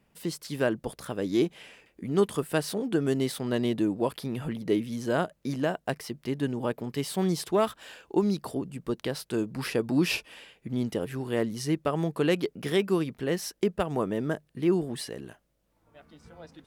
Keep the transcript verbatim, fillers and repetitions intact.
festival pour travailler. Une autre façon de mener son année de Working Holiday Visa, il a accepté de nous raconter son histoire au micro du podcast Bouche à Bouche. Une interview réalisée par mon collègue Grégory Pless et par moi-même, Léo Roussel. Première question, est-ce que tu